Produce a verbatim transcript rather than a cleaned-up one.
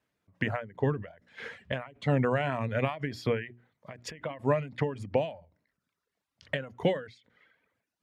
behind the quarterback. And I turned around, and obviously I take off running towards the ball. And, of course,